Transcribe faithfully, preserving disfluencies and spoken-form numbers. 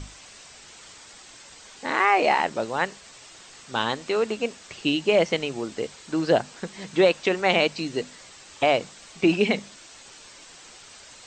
हाँ यार भगवान मानते हो, लेकिन ठीक है ऐसे नहीं बोलते। दूसरा जो एक्चुअल में है चीज है, ठीक है।